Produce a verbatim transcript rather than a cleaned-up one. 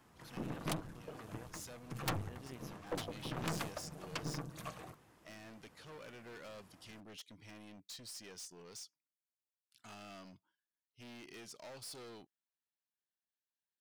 seven Prejudice and Imagination, C S Lewis, and the co-editor of the Cambridge Companion to C S Lewis. Um, he is also